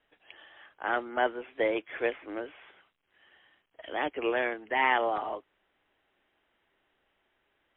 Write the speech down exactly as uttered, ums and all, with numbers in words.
on Mother's Day, Christmas, and I could learn dialogue